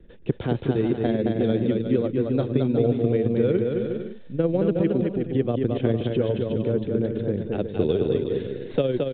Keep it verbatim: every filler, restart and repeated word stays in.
capacity, and you know, you feel like there's nothing more for me to do. No wonder people give up and change jobs and go to the next thing. Absolutely. So.